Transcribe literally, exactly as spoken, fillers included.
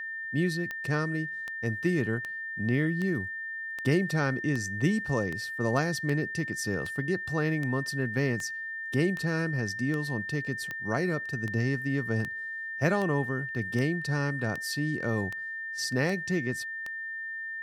music, comedy, and theater near you. Game Time is the place for the last-minute ticket sales. Forget planning months in advance. Game Time has deals on tickets right up to the day of the event. Head on over to game time dot co. Snag tickets